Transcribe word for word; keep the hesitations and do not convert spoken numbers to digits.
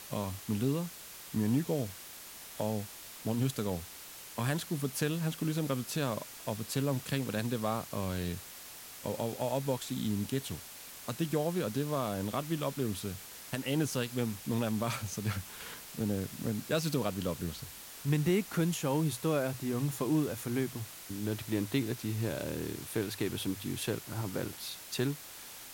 og min leder, Mia Nygaard og Morten Østergaard. Og han skulle fortælle, han skulle ligesom rapportere og fortælle omkring, hvordan det var at, øh, at, at, at opvokse i en ghetto. Og det gjorde vi, og det var en ret vild oplevelse. Han anede så ikke, hvem nogen af dem var, så det, men, øh, men jeg synes, det var en ret vild oplevelse. Men det er ikke kun sjove historier, de unge får ud af forløbet. Når de bliver en del af de her øh, fællesskaber, som de jo selv har valgt til,